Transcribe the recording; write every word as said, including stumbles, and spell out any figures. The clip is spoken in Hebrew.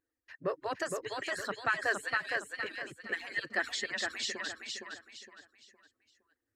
בוא תסביר לי איך הפאק הזה מתנהל כך שיש מישהו